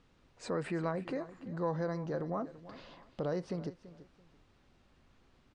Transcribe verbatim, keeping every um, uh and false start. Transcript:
So if you like it, go ahead and get one. But I think it